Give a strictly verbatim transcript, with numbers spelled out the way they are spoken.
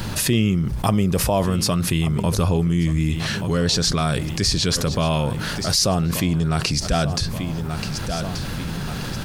theme, I mean the father and son theme of the whole movie, where it's just like, this is just about a son feeling like his dad